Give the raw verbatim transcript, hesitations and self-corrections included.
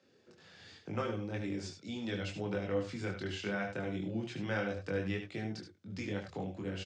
Nagyon nehéz ingyenes modellről fizetősre átállni úgy, hogy mellette egyébként direkt konkurens